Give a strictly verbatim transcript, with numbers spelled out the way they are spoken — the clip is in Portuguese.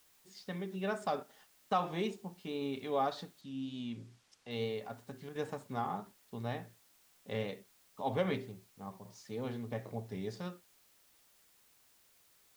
extremamente engraçado. Talvez porque eu acho que é, a tentativa de assassinato, né? É, obviamente, não aconteceu, a gente não quer que aconteça.